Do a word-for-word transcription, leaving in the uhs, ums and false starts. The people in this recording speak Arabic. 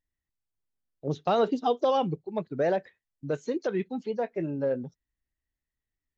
وسبحان الله في صحاب طبعا بتكون مكتوبه لك، بس انت بيكون في ايدك ال-